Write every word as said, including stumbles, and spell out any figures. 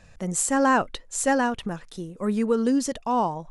Then sell out, sell out, Marquis, or you will lose it all.